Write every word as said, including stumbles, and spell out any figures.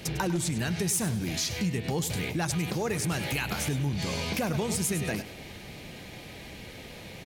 Alucinante sándwich y de postre, las mejores malteadas del mundo. Carbón sesenta.